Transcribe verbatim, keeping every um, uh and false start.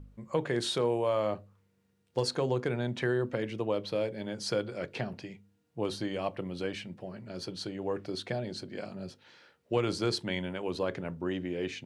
Okay, so uh, let's go look at an interior page of the website, and it said a county was the optimization point. And I said, so you worked this county? He said, yeah. And I said, what does this mean? And it was like an abbreviation